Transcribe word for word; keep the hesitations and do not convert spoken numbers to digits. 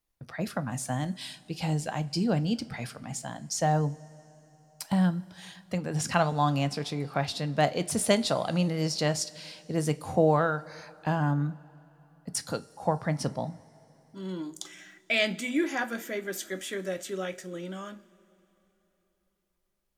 pray for my son, because I do, I need to pray for my son. So um, I think that that's kind of a long answer to your question, but it's essential. I mean, it is just, it is a core, um, it's a core principle. Mm. And do you have a favorite scripture that you like to lean on?